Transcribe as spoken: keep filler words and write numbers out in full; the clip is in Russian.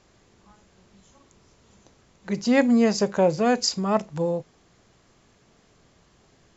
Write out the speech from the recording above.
где мне заказать смарт бокс